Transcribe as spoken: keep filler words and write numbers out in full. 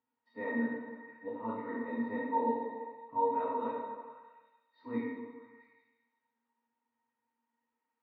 Standard, one hundred ten volt, home outlet. Sleep.